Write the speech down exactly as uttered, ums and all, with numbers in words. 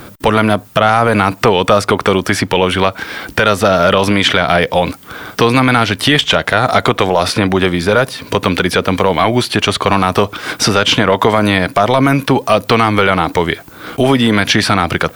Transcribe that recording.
Podľa mňa práve nad tou otázkou, ktorú ty si položila, teraz rozmýšľa aj on. To znamená, že tiež čaká, ako to vlastne bude vyzerať po tom tridsiateho prvého auguste, čo skoro na to sa začne rokovanie parlamentu a to nám veľa nápovie. Uvidíme, či sa napríklad